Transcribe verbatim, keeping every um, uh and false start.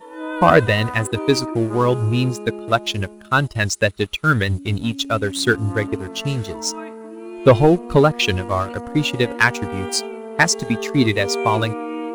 Car, then, as the physical world, means the collection of contents that determine in each other certain regular changes. The whole collection of our appreciative attributes has to be treated as falling